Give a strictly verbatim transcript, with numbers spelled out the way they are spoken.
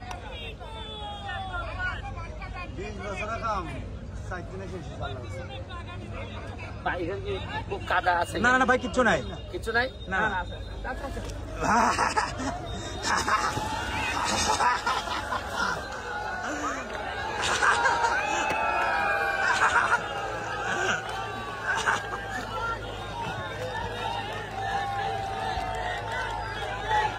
বিশ বছরের কাম ষাট দিনে শেষ ভাই এখানে কি খুব কাদা আছে? না না ভাই কিচ্ছু নাই, কিচ্ছু নাই। না